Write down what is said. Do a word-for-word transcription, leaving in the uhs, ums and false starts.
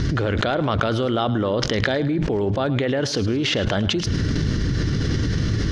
घरकार म्हाका जो लाभलो तेकाय बी पळोवपाक गेल्यार सगळी शेतांचीच